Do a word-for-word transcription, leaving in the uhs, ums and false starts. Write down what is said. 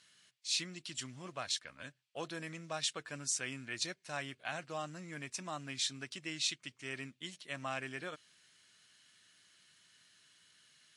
Şimdiki Cumhurbaşkanı, o dönemin Başbakanı Sayın Recep Tayyip Erdoğan'ın yönetim anlayışındaki değişikliklerin ilk emareleri